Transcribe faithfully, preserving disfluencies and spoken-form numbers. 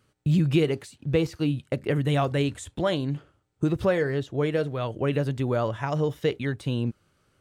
you get ex- basically every day they explain who the player is, what he does well, what he doesn't do well, how he'll fit your team.